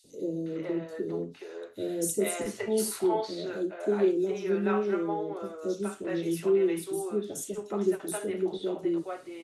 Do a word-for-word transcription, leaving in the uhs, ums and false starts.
Heu, donc Heu, heu donc heu heu, cette heu, cette souffrance, heu, souffrance, a heu, été, a heu, été, heu, largement, largement, heu, heu, partagée sur les partagée sur les réseaux, heu, réseaux, sociaux par sociaux certains par certains défenseurs des droits défenseurs des des droits des